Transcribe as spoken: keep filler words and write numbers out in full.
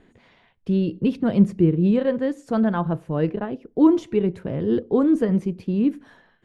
die nicht nur inspirierend ist, sondern auch erfolgreich und spirituell und sensitiv